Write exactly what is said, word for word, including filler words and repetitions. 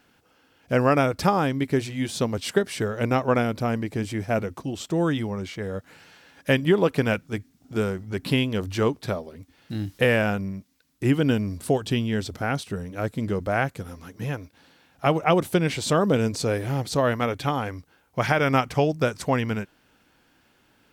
and run out of time because you use so much scripture, and not run out of time because you had a cool story you want to share. And you're looking at the the, the king of joke telling. Mm. And even in fourteen years of pastoring, I can go back and I'm like, man, I, w- I would finish a sermon and say, oh, I'm sorry, I'm out of time. Well, had I not told that twenty minute